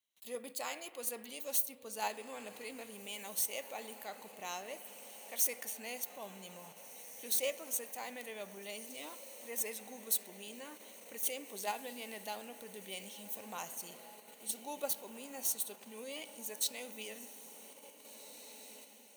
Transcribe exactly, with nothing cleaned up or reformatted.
Pri običajni pozabljivosti pozabimo na primer imena oseb ali kak opravek, kar se kasneje spomnimo. Pri osebah z Alzheimerjevo boleznijo gre za izgubo spomina, predvsem pozabljanje nedavno pridobljenih informacij. Izguba spomina se stopnjuje in začne ovirati